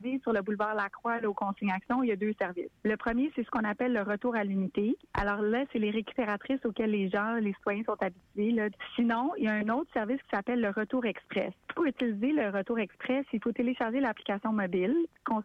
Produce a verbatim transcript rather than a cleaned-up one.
Sur le boulevard Lacroix, là, au Consigne Action, il y a deux services. Le premier, c'est ce qu'on appelle le retour à l'unité. Alors là, c'est les récupératrices auxquelles les gens, les citoyens sont habitués. Là. Sinon, il y a un autre service qui s'appelle le retour express. Pour utiliser le retour express, il faut télécharger l'application mobile qu'on